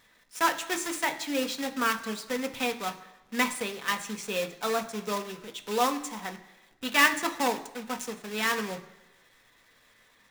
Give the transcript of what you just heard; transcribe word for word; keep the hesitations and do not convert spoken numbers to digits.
Such was the situation of matters when the pedlar, missing, as he said, a little doggy which belonged to him, began to halt and whistle for the animal.